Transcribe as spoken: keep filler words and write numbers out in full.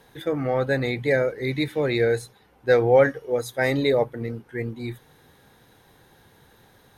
For more than eighty-four years, the vault was finally opened in twenty fourteen.